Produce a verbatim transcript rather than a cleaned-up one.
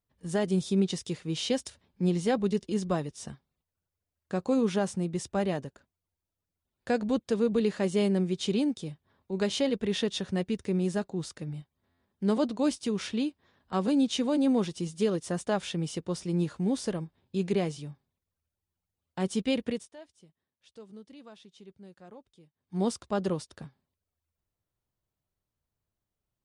За день химических веществ нельзя будет избавиться. Какой ужасный беспорядок. Как будто вы были хозяином вечеринки, угощали пришедших напитками и закусками. Но вот гости ушли, а вы ничего не можете сделать с оставшимися после них мусором и грязью. А теперь представьте, что внутри вашей черепной коробки мозг подростка.